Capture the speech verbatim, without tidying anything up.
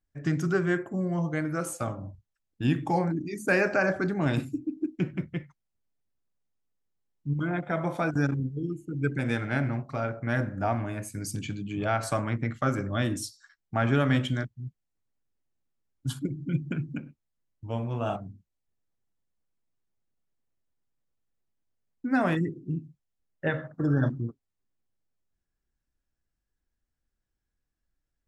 tem tudo a ver com organização. E com isso aí é tarefa de mãe. Mãe acaba fazendo isso, dependendo, né? Não, claro que não é da mãe, assim, no sentido de, ah, sua mãe tem que fazer, não é isso. Mas geralmente, né? Vamos lá. Não, é, é, por exemplo,